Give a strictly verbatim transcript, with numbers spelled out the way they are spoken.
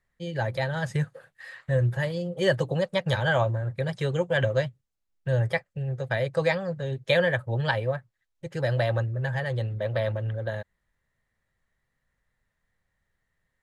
với lại cha nó xíu. Nên thấy ý là tôi cũng nhắc nhắc nhở nó rồi mà kiểu nó chưa có rút ra được ấy, nên là chắc tôi phải cố gắng tôi kéo nó ra vũng lầy quá. Chứ kiểu bạn bè mình mình có thể là nhìn bạn bè mình gọi là